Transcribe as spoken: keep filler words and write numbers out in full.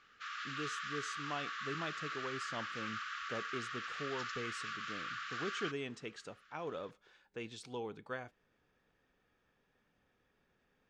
this this might they might take away something that is the core base of the game. The Witcher they didn't take stuff out of; they just lowered the graphics.